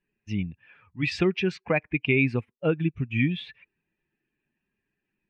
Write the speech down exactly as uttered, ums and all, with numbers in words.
Researchers crack the case of ugly produce